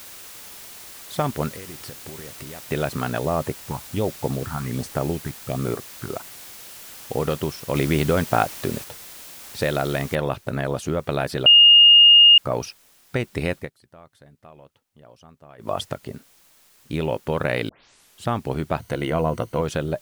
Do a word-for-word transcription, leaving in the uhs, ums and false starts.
Sampon editse purjehti jättiläismäinen laatikko joukkomurhanimistä lutikkamyrkkyä. Odotus oli vihdoin päättynyt. Selälleen kellahtaneella syöpäläisillä kaus peitti hetkeksi taakseen talot ja osan taivaastakin. Ilo poreili. Sampo hypähteli jalalta toiselle